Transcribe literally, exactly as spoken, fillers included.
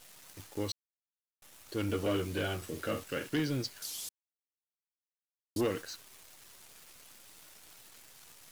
Of course, turn the volume down for copyright reasons. Works.